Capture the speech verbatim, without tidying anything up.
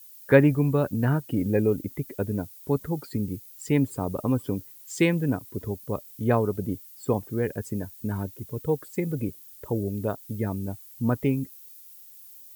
ꯀꯔꯤꯒꯨꯝꯕ ꯅꯍꯥꯛꯀꯤ ꯂꯂꯣꯜ ꯏꯇꯤꯛ ꯑꯗꯨꯅ ꯄꯣꯠꯊꯣꯛꯁꯤꯡꯒꯤ ꯁꯦꯝ ꯁꯥꯕ ꯑꯃꯁꯨꯡ ꯁꯦꯝꯗꯨꯅ ꯄꯨꯊꯣꯛꯄ ꯌꯥꯎꯔꯕꯗꯤ ꯁꯣꯐꯠꯋꯦꯌꯔ ꯑꯁꯤꯅ ꯅꯍꯥꯛꯀꯤ ꯄꯣꯠꯊꯣꯛ ꯁꯦꯝꯕꯒꯤ ꯊꯧꯑꯣꯡꯗ ꯌꯥꯝꯅ ꯃꯇꯦꯡ